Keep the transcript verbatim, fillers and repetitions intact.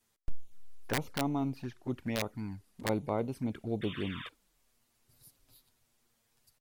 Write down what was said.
Das kann man sich gut merken, weil beides mit O beginnt.